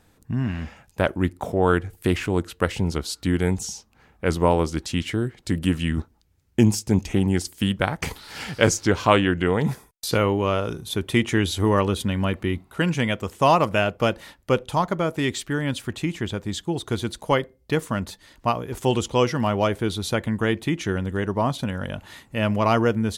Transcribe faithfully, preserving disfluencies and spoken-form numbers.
mm. that record facial expressions of students as well as the teacher to give you instantaneous feedback as to how you're doing. So uh, so teachers who are listening might be cringing at the thought of that, but but talk about the experience for teachers at these schools, because it's quite different. Full disclosure, my wife is a second grade teacher in the greater Boston area, and what I read in this